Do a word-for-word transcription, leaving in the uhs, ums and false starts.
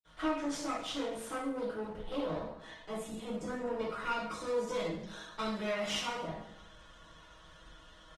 Harper stopped showing suddenly grew pale, as he had done when the crowd closed in on Vereshchagin.